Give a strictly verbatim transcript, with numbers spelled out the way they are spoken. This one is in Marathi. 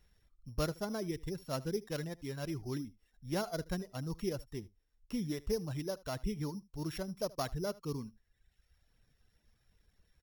बरसाना येथे साजरी करण्यात येणारी होळी या अर्थाने अनोखी असते की येथे महिला काठी घेऊन पुरुषांचा पाठलाग करून